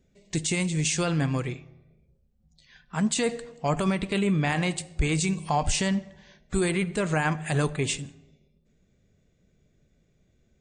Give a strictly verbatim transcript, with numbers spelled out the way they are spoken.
to change visual memory. Uncheck automatically manage paging option to edit the RAM allocation.